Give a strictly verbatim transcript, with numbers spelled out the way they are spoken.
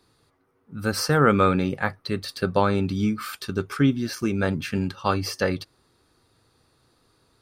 The ceremony acted to bind youth to the previously mentioned high status.